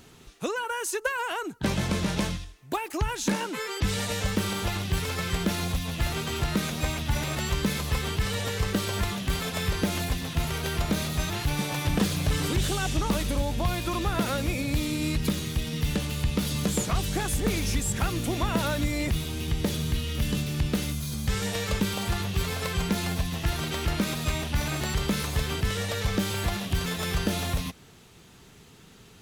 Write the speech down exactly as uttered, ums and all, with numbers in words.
Лада седан, баклажан. Выхлопной трубой дурманит, все в космическом тумане.